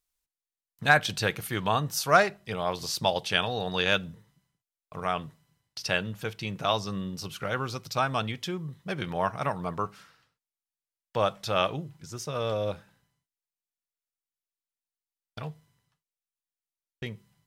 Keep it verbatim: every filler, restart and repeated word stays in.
That should take a few months, right? You know, I was a small channel, only had around ten, fifteen thousand subscribers at the time on YouTube. Maybe more, I don't remember. But, uh, ooh, is this a... I don't think